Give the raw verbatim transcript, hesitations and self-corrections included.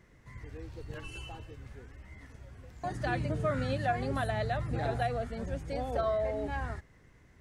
Starting for me learning Malayalam because I was interested, so